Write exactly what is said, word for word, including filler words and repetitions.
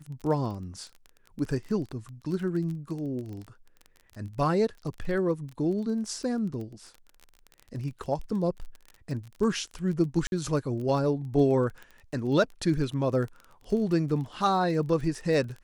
bronze, with a hilt of glittering gold, and by it a pair of golden sandals. And he caught them up, and burst through the bushes like a wild boar, and leapt to his mother, holding them high above his head,